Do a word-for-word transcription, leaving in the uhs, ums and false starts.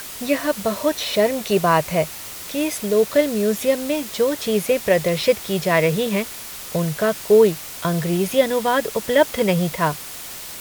यह बहुत शर्म की बात है कि इस लोकल म्यूज़ियम में जो चीज़ें प्रदर्शित की जा रही हैं, उनका कोई अंग्रेज़ी अनुवाद उपलब्ध नहीं था।